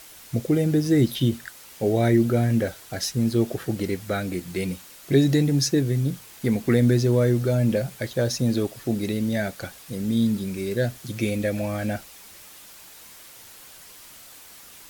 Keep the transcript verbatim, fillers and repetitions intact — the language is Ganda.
Mukulembeze ki owa Uganda asinze okufugira ebbanga eddene? Pulezidenti Museveni ye mukulembeze wa Uganda akyasinze okufugira emyaka emingi ng'era gigenda mwana.